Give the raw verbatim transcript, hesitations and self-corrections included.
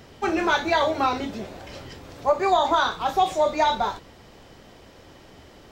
Ni ma dia wo ma mi di. Obi wo ho a asofo bi aba.